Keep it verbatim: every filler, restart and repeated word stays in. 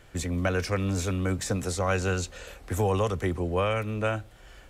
using mellotrons and Moog synthesizers before a lot of people were, and uh,